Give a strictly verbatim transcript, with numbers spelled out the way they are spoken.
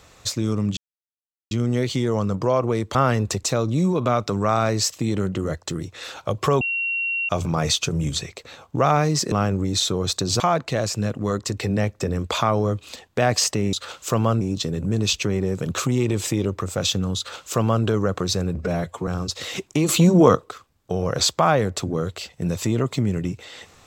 Leslie Odom Junior here on the Broadway Pine to tell you about the Rise Theater Directory, a program of Maestra Music. Rise is a line resource to podcast network to connect and empower backstage from onstage and administrative and creative theater professionals from underrepresented backgrounds. If you work or aspire to work in the theater community,